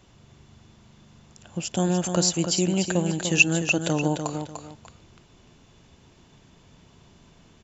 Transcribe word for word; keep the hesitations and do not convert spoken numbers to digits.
установка светильника в натяжной потолок